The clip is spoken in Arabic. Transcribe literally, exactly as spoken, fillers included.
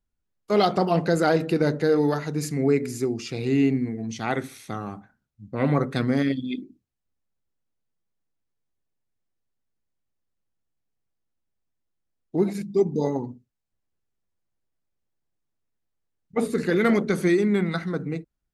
طلع طبعا كذا عيل كده، كده واحد اسمه ويجز وشاهين ومش عارف آه، عمر كمال. ويجز التوب اه. بص خلينا متفقين ان احمد مكي